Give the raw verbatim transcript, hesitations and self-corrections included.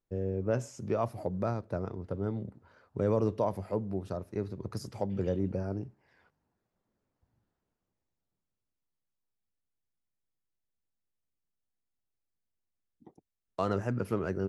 بس بيقع في حبها تمام تمام، وهي برضه بتقع في حب ومش عارف ايه، بتبقى قصة حب غريبة يعني. اه انا بحب افلام الاجنبي